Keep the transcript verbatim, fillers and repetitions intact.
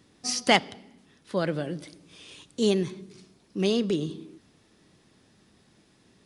step forward in maybe